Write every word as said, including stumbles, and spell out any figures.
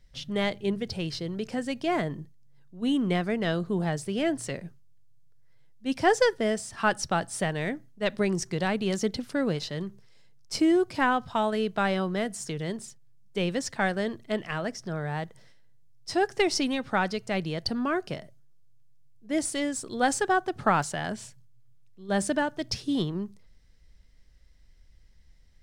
net invitation because, again, we never know who has the answer. Because of this hotspot center that brings good ideas into fruition, two Cal Poly Biomed students, Davis Carlin and Alex Norad, took their senior project idea to market. This is less about the process, less about the team,